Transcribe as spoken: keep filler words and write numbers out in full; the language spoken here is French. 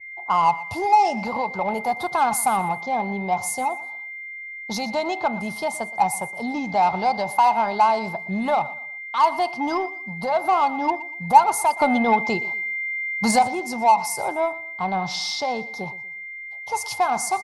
En plein groupe, là, on était tous ensemble, OK, en immersion. J'ai donné comme défi à cette, à cette leader-là de faire un live là, avec nous, devant nous, dans sa communauté. Vous auriez dû voir ça, là, elle en shake. Qu'est-ce qui fait en sorte